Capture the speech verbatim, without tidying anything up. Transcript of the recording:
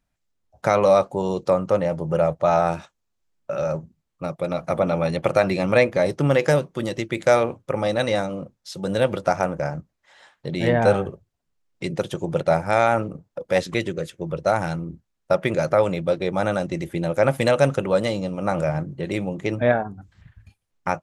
Kalau aku tonton ya beberapa eh, apa, apa namanya pertandingan mereka itu mereka punya tipikal permainan yang sebenarnya bertahan kan. Jadi Inter Iya. Inter cukup bertahan, P S G juga cukup bertahan. Tapi nggak tahu nih bagaimana nanti di final karena final kan keduanya ingin menang kan. Jadi mungkin Iya.